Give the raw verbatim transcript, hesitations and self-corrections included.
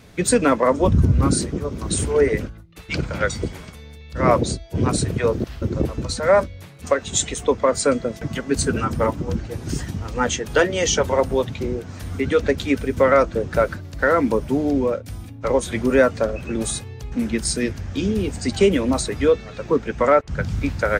Гербицидная обработка у нас идет на сое и рапс. У нас идет это на пасаран, практически сто процентов гербицидной обработки. Значит, дальнейшей обработки идет такие препараты, как карамбадула, росрегулятор плюс фунгицид. И в цветении у нас идет такой препарат, как Пиктора.